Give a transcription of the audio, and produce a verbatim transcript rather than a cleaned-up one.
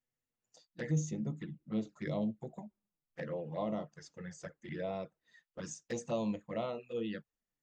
ya que siento que lo he descuidado un poco, pero ahora pues con esta actividad pues he estado mejorando y